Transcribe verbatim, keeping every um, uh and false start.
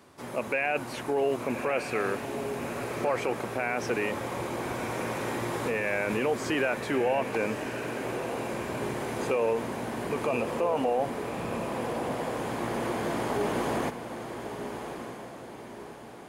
A bad scroll compressor, partial capacity, and you don't see that too often. So look on the thermal.